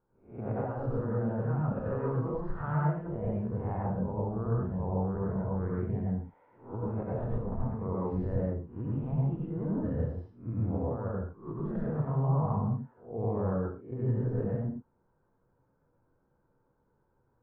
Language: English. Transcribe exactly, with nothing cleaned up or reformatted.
It got to the room and around it. There was little tiny things that happened over and over and over again. We got to the point where we said, we can't keep doing this. Or who's going to come along? Or is this an